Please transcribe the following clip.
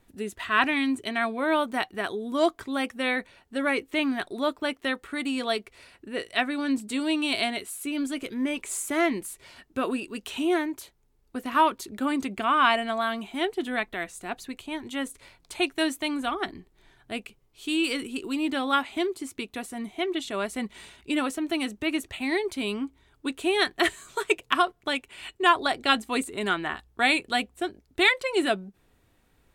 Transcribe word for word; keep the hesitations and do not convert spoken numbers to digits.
these patterns in our world that, that look like they're the right thing, that look like they're pretty, like that everyone's doing it and it seems like it makes sense. But we, we can't, without going to God and allowing Him to direct our steps, we can't just take those things on. Like he, he we need to allow Him to speak to us and Him to show us. And, you know, with something as big as parenting, we can't like out, like not let God's voice in on that, right? Like some, parenting is a